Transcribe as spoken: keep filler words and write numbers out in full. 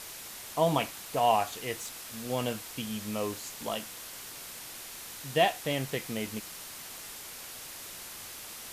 Oh my gosh, it's one of the most, like, that fanfic made me